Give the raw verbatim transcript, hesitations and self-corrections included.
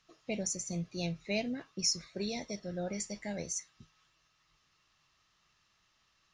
pero se sentía enferma y sufría de dolores de cabeza.